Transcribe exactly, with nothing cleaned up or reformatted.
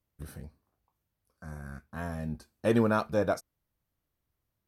everything. Uh, and anyone out there that's